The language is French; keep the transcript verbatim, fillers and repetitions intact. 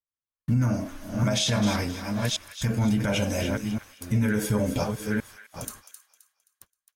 Non, ma chère Marie, répondit Paganel, ils ne le feront pas.